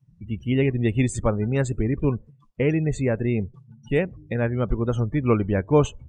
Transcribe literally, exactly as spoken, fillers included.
Η κικίλια για την διαχείριση της πανδημίας υπερίπτουν Έλληνες ιατροί. Και ένα βήμα πιο κοντά στον τίτλο, Ολυμπιακός